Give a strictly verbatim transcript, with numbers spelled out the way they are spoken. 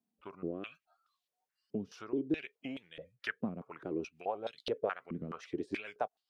τουρνουά. Ο Σρούντερ είναι και πάρα πολύ καλός bowler και πάρα πολύ καλός χειριστής. Δηλαδή τα